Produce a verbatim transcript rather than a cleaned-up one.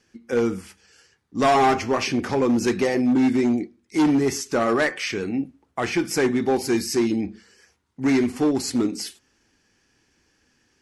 of large Russian columns again moving in this direction. I should say we've also seen reinforcements